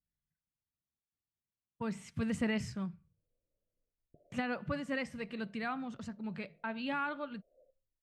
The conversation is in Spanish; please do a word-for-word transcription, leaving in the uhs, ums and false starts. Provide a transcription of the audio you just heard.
Pues puede ser eso. Claro, puede ser eso de que lo tirábamos, o sea, como que había algo.